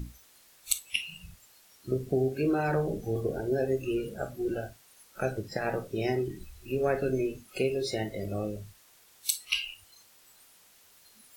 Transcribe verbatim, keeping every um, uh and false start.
Lupu gimaro buto anywogigi abula ka gicato pien giwaco ni kelo cente loyo.